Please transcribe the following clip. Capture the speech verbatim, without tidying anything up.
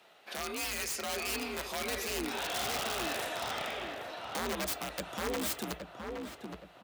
تا اسرائیل مخالفیم. All of us are opposed to it. Opposed to it.